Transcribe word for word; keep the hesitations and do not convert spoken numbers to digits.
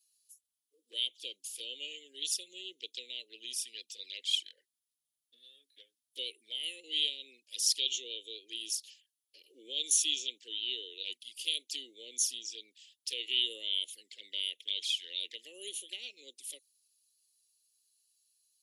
wrapped up filming recently, but they're not releasing it till next year. Okay. But why aren't we on a schedule of at least one season per year? Like, you can't do one season, take a year off, and come back next year. Like, I've already forgotten what the fuck.